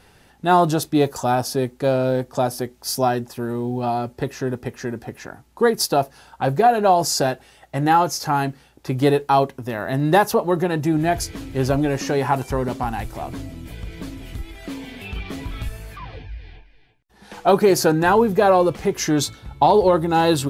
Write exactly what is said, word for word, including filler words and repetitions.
Now it'll just be a classic, uh, classic slide through uh, picture to picture to picture. Great stuff. I've got it all set, and now it's time to get it out there. And that's what we're going to do next, is I'm going to show you how to throw it up on iCloud. Okay, so now we've got all the pictures all organized.